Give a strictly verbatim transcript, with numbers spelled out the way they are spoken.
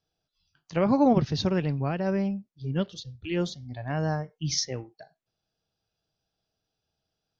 Trabajó como profesor de lengua árabe y en otros empleos en Granada y Ceuta.